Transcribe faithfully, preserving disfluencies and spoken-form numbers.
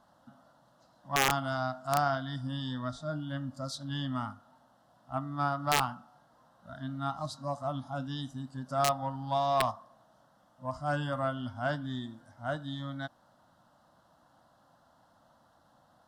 وعلى آله وسلم تسليما. أما بعد، فإن أصدق الحديث كتاب الله، وخير الهدي هدي